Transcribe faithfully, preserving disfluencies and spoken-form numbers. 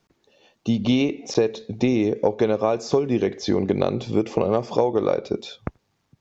Die G Z D, auch Generalzolldirektion genannt, wird von einer Frau geleitet.